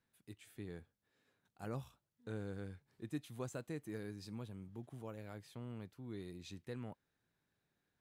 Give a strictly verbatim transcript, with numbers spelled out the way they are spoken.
Et tu fais euh, alors euh, et tu vois sa tête. Et, euh, moi, j'aime beaucoup voir les réactions et tout. Et j'ai tellement